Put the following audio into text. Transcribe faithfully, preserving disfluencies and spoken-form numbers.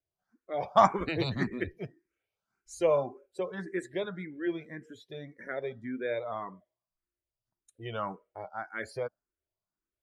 so so it's, it's going to be really interesting how they do that. Um, you know, I, I said